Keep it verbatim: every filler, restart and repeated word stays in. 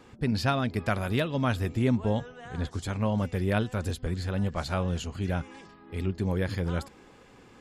pensaban que tardaría algo más de tiempo en escuchar nuevo material tras despedirse el año pasado de su gira El último viaje de las